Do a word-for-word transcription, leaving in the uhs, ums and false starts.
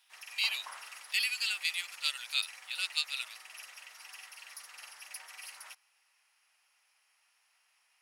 మీరు తెలివిగల వినియోగదారులుగా ఎలా కాగలరు?